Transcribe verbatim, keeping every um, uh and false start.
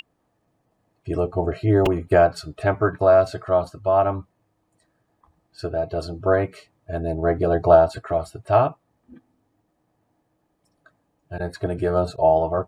If you look over here, we've got some tempered glass across the bottom, so that doesn't break, and then regular glass across the top. And it's going to give us all of our